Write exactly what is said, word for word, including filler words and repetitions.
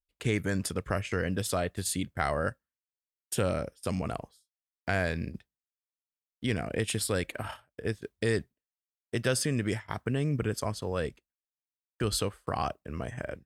cave into the pressure and decide to cede power to someone else. And, you know, it's just like, uh, it, it, it does seem to be happening, but it's also like, feels so fraught in my head.